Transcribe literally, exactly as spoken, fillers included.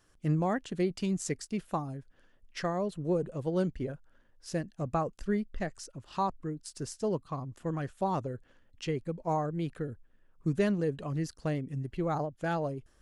In March of eighteen sixty-five, Charles Wood of Olympia sent about three pecks of hop roots to Steilacoom for my father, Jacob R. Meeker, who then lived on his claim in the Puyallup Valley.